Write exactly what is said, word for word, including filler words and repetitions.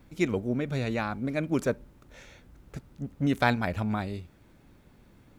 คิดว่ากูไม่พยายามไม่งั้นกูจะมีแฟนใหม่ทำไม